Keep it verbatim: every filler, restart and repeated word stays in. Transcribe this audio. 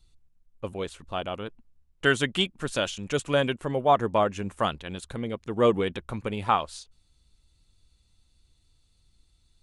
a voice replied out of it. There's a geek procession just landed from a water barge in front and is coming up the roadway to Company House.